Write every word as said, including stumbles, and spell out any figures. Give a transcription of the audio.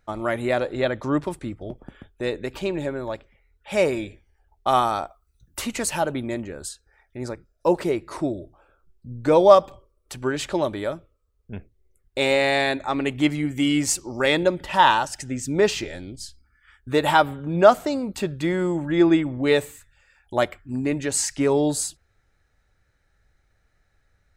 right? He had a, he had a group of people that, that came to him and like, hey, uh, teach us how to be ninjas. And he's like, okay, cool. Go up to British Columbia, mm. and I'm going to give you these random tasks, these missions that have nothing to do really with like ninja skills.